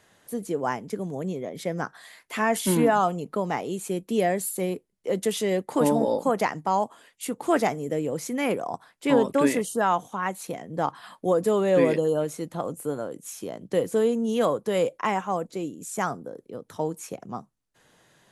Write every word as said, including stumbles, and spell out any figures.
自己玩这个模拟人生嘛，它需要你购买一些 D L C、嗯、呃，就是扩充、哦、扩展包去扩展你的游戏内容，这个都是需要花钱的、哦、我就为我的游戏投资了钱。 对, 对，所以你有对爱好这一项的有投钱吗？